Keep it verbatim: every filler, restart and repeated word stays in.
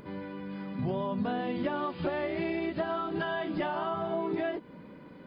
我们要飞到那遥远